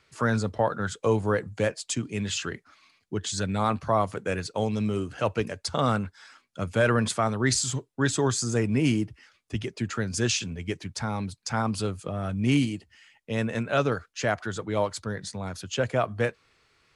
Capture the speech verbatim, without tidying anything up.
friends and partners over at Vets to Industry, which is a nonprofit that is on the move, helping a ton of veterans find the resources they need to get through transition, to get through times times of uh, need, and and other chapters that we all experience in life. So check out Vet